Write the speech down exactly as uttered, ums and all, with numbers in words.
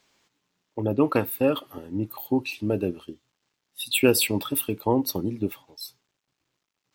On a donc affaire à un micro-climat d'abri, situation très fréquente en Île-de-France.